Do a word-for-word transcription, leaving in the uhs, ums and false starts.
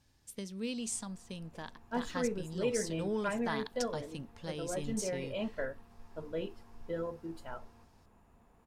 There's really something that, that has been lost, and all of that, I think, plays into the legendary anchor, the late Bill Beutel.